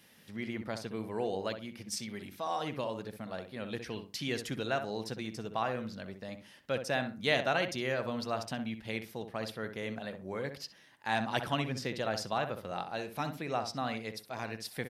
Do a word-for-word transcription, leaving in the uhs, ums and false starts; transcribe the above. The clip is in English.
really impressive overall. Like, you can see really far. You've got all the different, like, you know, literal tiers to the level, to the to the biomes and everything. But um, yeah, that idea of when was the last time you paid full price for a game and it worked. Um, I can't even say Jedi Survivor for that. I, thankfully, last night it's had its